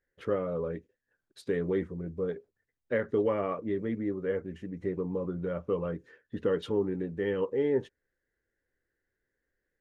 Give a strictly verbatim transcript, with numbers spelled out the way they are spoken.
try like stay away from it. But after a while, yeah, maybe it was after she became a mother that I felt like she started toning it down, and